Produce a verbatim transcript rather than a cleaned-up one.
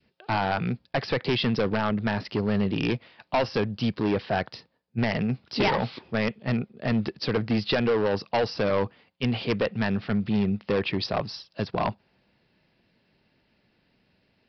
um, expectations around masculinity also deeply affect men too, yes. right? And and sort of these gender roles also inhibit men from being their true selves as well.